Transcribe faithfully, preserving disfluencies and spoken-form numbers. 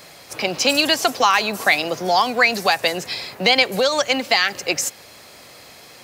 continue to supply Ukraine with long-range weapons, then it will, in fact, extend